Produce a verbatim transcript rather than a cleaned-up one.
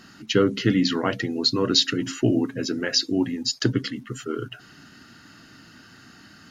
Joe Kelly's writing was not as straightforward as a mass audience typically preferred.